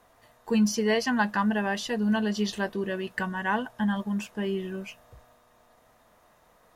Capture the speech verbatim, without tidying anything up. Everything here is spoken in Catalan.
Coincideix amb la cambra baixa d'una legislatura bicameral en alguns països.